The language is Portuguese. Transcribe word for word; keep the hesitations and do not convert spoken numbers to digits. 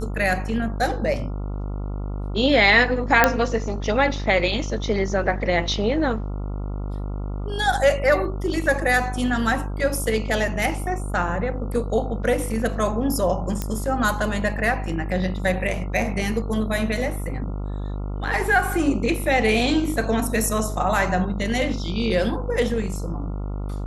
creatina também. E é, no caso, você sentiu uma diferença utilizando a creatina? Não, eu utilizo a creatina mais porque eu sei que ela é necessária, porque o corpo precisa para alguns órgãos funcionar também da creatina, que a gente vai perdendo quando vai envelhecendo. Mas assim, diferença, como as pessoas falam, ai, dá muita energia, eu não vejo isso não.